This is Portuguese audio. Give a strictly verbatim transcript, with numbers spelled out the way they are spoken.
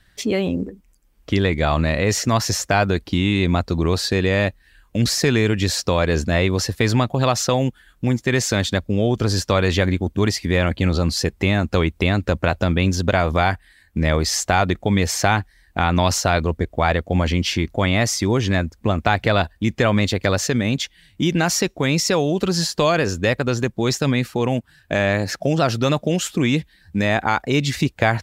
aqui ainda. Que legal, né? Esse nosso estado aqui, Mato Grosso, ele é um celeiro de histórias, né? E você fez uma correlação muito interessante, né? Com outras histórias de agricultores que vieram aqui nos anos setenta, oitenta para também desbravar, né, o estado e começar a nossa agropecuária como a gente conhece hoje, né? Plantar aquela, literalmente aquela semente. E na sequência outras histórias, décadas depois, também foram é, ajudando a construir, né, a edificar